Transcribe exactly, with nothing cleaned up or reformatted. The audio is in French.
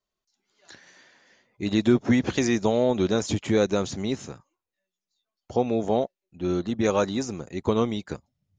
Il est depuis président de l'Institut Adam Smith, promouvant le libéralisme économique.